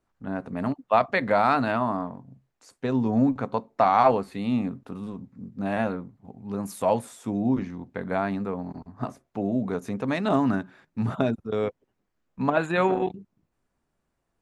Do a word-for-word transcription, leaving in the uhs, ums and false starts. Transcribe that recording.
né? Também não vá pegar, né, uma espelunca total, assim, tudo, né, lençol sujo, pegar ainda um- umas pulgas, assim, também não, né? Mas, ah, mas eu,